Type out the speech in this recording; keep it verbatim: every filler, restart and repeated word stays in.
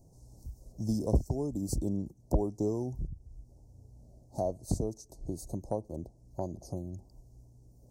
The authorities in Bordeaux have searched his compartment on the train.